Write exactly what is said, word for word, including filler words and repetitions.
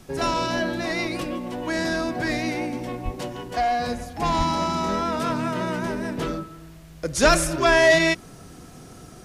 Darling, we'll be as one. Just wait.